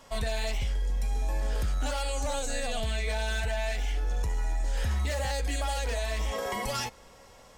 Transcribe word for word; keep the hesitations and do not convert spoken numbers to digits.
day. Run, run, oh my God, ay. Yeah, that be my day. What?